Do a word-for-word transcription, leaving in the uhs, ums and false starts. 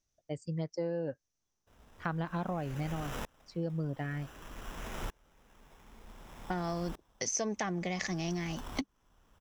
แต่ซิกเนเจอร์ทำแล้วอร่อยแน่นอนเชื่อมือได้เอาส้มตำก็ได้ค่ะง่ายๆ